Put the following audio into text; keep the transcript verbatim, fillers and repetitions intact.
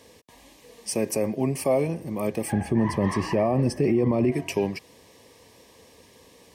Seit seinem Unfall im Alter von fünfundzwanzig Jahren ist der ehemalige Turm